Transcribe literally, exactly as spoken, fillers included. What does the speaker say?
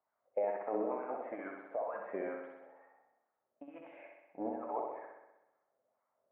and it's aluminum tubes, solid tubes. Each note